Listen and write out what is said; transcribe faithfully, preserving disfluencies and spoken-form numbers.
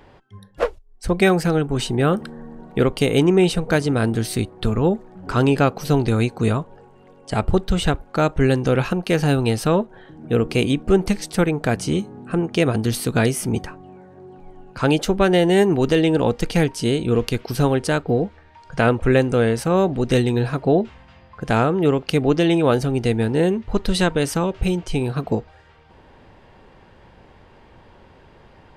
소개 영상을 보시면 이렇게 애니메이션까지 만들 수 있도록 강의가 구성되어 있고요. 자, 포토샵과 블렌더를 함께 사용해서 이렇게 이쁜 텍스처링까지 함께 만들 수가 있습니다. 강의 초반에는 모델링을 어떻게 할지 이렇게 구성을 짜고, 그 다음 블렌더에서 모델링을 하고, 그 다음 이렇게 모델링이 완성이 되면은 포토샵에서 페인팅하고,